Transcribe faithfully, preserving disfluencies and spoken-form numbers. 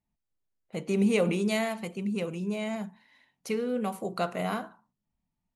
Phải tìm hiểu đi nha, phải tìm hiểu đi nha. Chứ nó phổ cập rồi đó.